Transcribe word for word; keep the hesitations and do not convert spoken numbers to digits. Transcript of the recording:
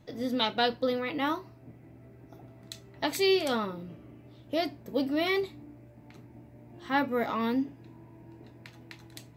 This is my back bling right now. Actually, um, here's the Wigman hybrid on.